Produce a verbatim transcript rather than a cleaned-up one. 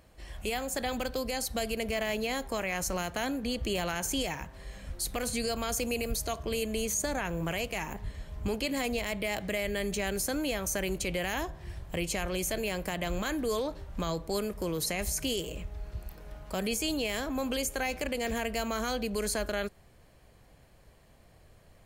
yang sedang bertugas bagi negaranya Korea Selatan di Piala Asia. Spurs juga masih minim stok lini serang mereka. Mungkin hanya ada Brennan Johnson yang sering cedera, Richarlison yang kadang mandul, maupun Kulusevski. Kondisinya, membeli striker dengan harga mahal di bursa transfer